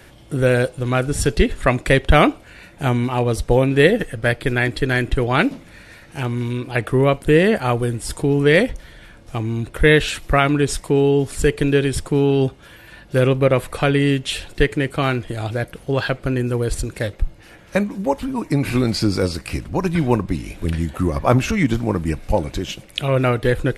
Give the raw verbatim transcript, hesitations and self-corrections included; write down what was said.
the, the mother city from Cape Town. Um, I was born there back in nineteen ninety-one. Um, I grew up there. I went to school there. Um, creche, primary school, secondary school, little bit of college, Technikon. Yeah, that all happened in the Western Cape. And what were your influences as a kid? What did you want to be when you grew up? I'm sure you didn't want to be a politician. Oh, no, definitely